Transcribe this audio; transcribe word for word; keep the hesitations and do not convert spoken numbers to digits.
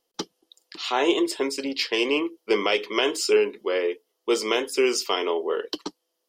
High-intensity training the Mike Mentzer way was Mentzer's final work.